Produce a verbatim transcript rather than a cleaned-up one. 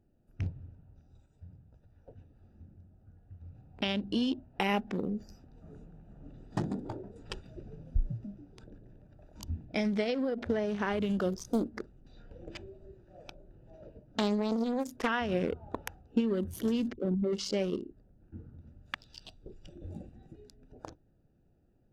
and eat apples. And they would play hide and go seek. And when he was tired, he would sleep in her shade.